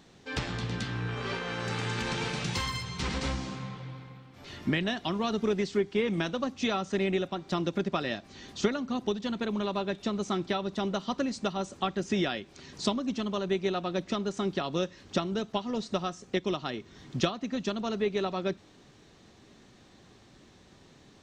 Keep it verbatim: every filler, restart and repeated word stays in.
මෙන්න අනුරාධපුර දිස්ත්‍රික්කයේ මැදවච්චි ආසනයේ නිල ඡන්ද ප්‍රතිඵලය. ශ්‍රී ලංකා පොදුජන පෙරමුණ ලබාගත් ඡන්ද සංඛ්‍යාව ඡන්ද හතළිස් දහස් අටසීයයි. සමගි ජනබලවේගය ලබාගත් ඡන්ද සංඛ්‍යාව ඡන්ද පහළොස් දහස් එකොළහයි. ජාතික ජනබලවේගය ලබාගත්